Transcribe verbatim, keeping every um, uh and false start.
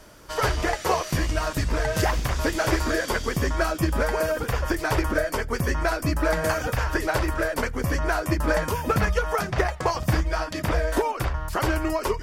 Get up, signal the plane. Yeah. Signal the plane, make we signal the plane. Signal the plane, make we signal the plane. Signal the plane, make we signal the plane. Now make your friend get up, signal the plane. Cool. From you know you